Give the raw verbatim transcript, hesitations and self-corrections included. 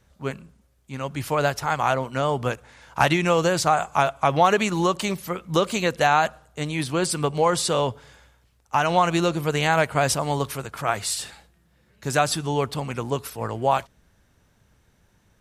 When, you know, before that time, I don't know. But I do know this. I, I, I want to be looking for looking at that and use wisdom, but more so, I don't want to be looking for the Antichrist. I'm going to look for the Christ. Because that's who the Lord told me to look for, to watch.